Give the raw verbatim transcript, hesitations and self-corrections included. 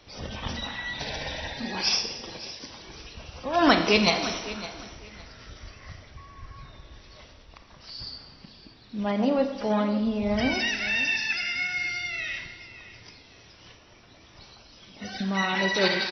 Oh my goodness. Lenny was born here. His mom is over